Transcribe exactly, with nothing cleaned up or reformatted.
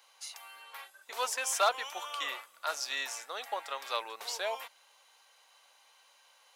E você sabe por que, às vezes, não encontramos a lua no céu?